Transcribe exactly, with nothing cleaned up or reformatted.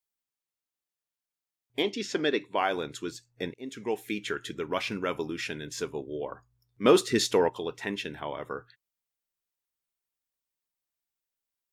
Anti-Semitic violence was an integral feature to the Russian Revolution and Civil War. Most historical attention, however,